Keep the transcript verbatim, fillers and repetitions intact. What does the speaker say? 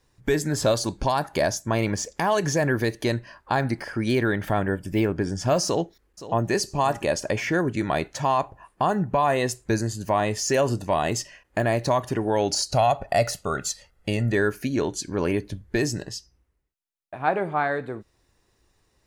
Business Hustle podcast. My name is Alexander Vitkin. I'm the creator and founder of the Daily Business Hustle. On this podcast, I share with you my top, unbiased business advice, sales advice, and I talk to the world's top experts in their fields related to business. How to hire the